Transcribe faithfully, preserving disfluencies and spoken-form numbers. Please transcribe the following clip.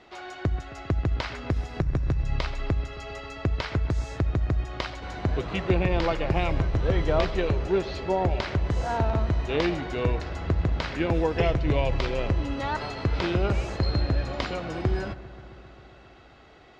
But keep your hand like a hammer. There you go. Make your wrist strong. Oh. There you go. You don't work out too often, huh? No. See that? Come here.